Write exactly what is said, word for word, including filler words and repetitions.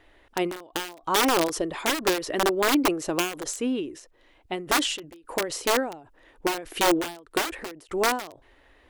I know all isles and harbors and the windings of all the seas, and this should be Corcyra, where a few wild goat herds dwell.